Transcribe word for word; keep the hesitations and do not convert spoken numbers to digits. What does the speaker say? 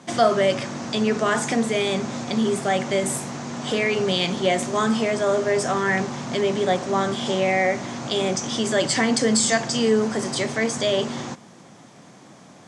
phobic, and your boss comes in and he's like this hairy man. He has long hairs all over his arm and maybe like long hair, and he's like trying to instruct you because it's your first day.